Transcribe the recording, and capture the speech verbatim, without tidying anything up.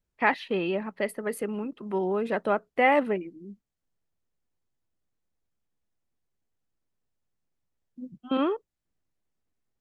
Tá cheia, a festa vai ser muito boa, já tô até vendo. Hum?